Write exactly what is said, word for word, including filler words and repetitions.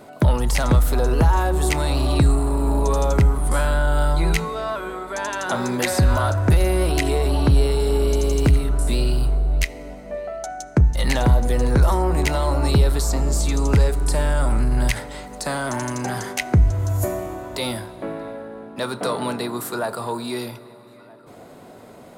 Only time I feel alive is when you are around. You are around. I'm missing my baby, and I've been lonely, lonely ever since you left town, town. Damn, never thought one day would feel like a whole year.